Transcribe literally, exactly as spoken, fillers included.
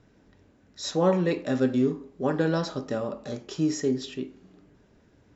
Swan Lake Avenue Wanderlust Hotel and Kee Seng Street